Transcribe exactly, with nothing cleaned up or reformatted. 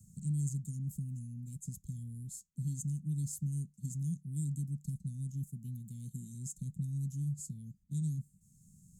and he has a gun for an arm. That's his powers. He's not really smart. He's not really good with technology for being a guy who is technology. So, you know,